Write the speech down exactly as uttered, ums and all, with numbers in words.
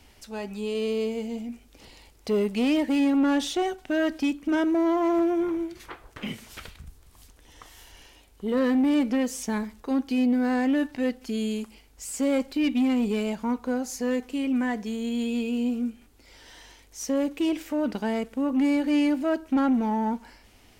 Soigner, te guérir ma chère petite maman. Le médecin continua le petit, sais-tu bien hier encore ce qu'il m'a dit? Ce qu'il faudrait pour guérir votre maman,